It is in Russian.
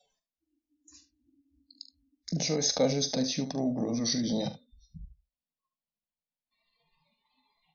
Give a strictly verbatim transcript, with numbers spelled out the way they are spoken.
Джой, скажи статью про угрозу жизни.